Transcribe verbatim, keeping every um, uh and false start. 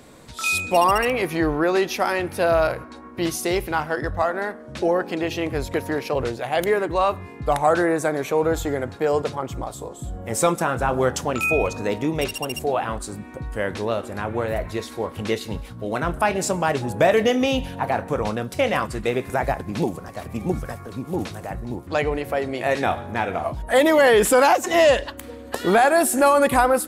Sparring, if you're really trying to be safe and not hurt your partner, or conditioning because it's good for your shoulders. The heavier the glove, the harder it is on your shoulders, so you're gonna build the punch muscles. And sometimes I wear twenty-fours because they do make twenty-four ounces pair of gloves, and I wear that just for conditioning. But when I'm fighting somebody who's better than me, I gotta put on them ten ounces, baby, because I gotta be moving, I gotta be moving, I gotta be moving, I gotta be moving. Like when you fight me? Uh, no, not at all. Anyway, so that's it. Let us know in the comments